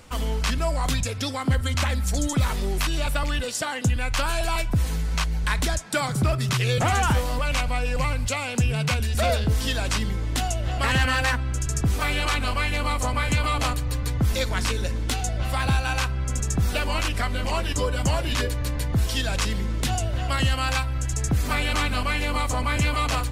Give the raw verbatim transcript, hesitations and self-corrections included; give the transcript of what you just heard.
You know what we they do, I'm every time fool I move. See as how we they shine in a twilight. I get dogs, no be kidding. Right. So whenever you want try me, I tell you say, Killer Jimmy. Mana mana, manya mana, manya mana for manya mama. Ekwa shile, fa la la la. The money come, the money go, the money dey. Killer Jimmy. Manya mana, manya mana, manya mana for manya mama.